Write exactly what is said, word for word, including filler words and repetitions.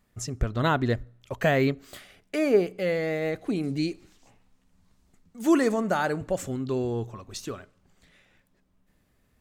imperdonabile, ok? E eh, quindi volevo andare un po' a fondo con la questione.